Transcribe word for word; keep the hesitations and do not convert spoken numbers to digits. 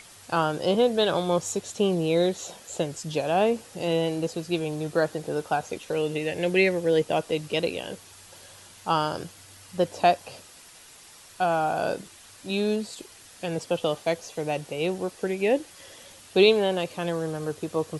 Um, it had been almost sixteen years since Jedi, and this was giving new breath into the classic trilogy that nobody ever really thought they'd get again. Um, the tech uh, used and the special effects for that day were pretty good, but even then I kind of remember people complaining